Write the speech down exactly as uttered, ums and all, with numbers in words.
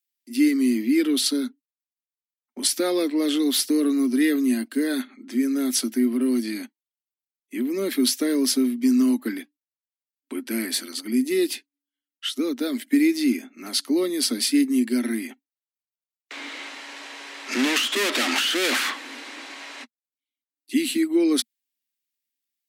эпидемии вируса. Устало отложил в сторону древний А К, двенадцатый вроде, и вновь уставился в бинокль, пытаясь разглядеть, что там впереди, на склоне соседней горы. «Ну что там, шеф?» Тихий голос